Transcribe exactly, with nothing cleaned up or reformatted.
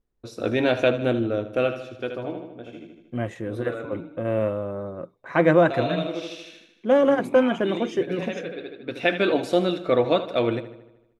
بس ادينا خدنا الثلاث تيشيرتات اهو، ماشي. ماشي زي الفل. آه، أه حاجة بقى تعال كمان. نخش. لا لا استنى عشان نخش في نخش. بتحب بتحب القمصان الكاروهات او اللي